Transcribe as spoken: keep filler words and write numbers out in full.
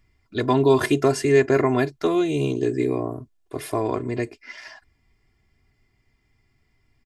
Le pongo ojitos así de perro muerto y les digo, por favor, mira que